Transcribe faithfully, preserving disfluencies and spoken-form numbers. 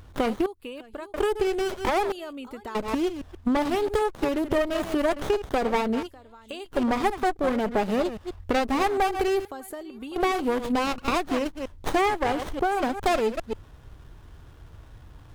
કહ્યું કે પ્રકૃતિની અનિયમિતતાથી મહેનતુ ખેડૂતોને સુરક્ષિત કરવાની એક મહત્વપૂર્ણ પહેલ પ્રધાનમંત્રી ફસલ બીમા યોજના આજે છ વર્ષ પૂર્ણ કરે છે.